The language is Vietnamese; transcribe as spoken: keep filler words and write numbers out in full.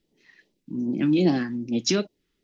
Ừm, em nghĩ là ngày trước